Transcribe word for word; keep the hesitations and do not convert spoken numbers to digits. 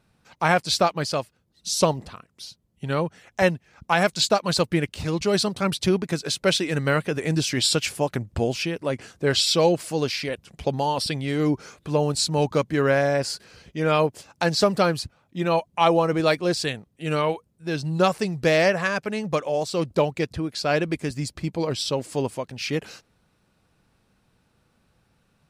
I have to stop myself sometimes, you know? And I have to stop myself being a killjoy sometimes too, because especially in America, the industry is such fucking bullshit. Like, they're so full of shit, plamassing you, blowing smoke up your ass, you know? And sometimes, you know, I want to be like, listen, you know, there's nothing bad happening, but also don't get too excited because these people are so full of fucking shit.